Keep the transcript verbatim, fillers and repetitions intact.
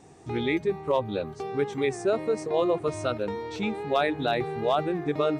related problems, which may surface all of a sudden, Chief Wildlife Warden debunks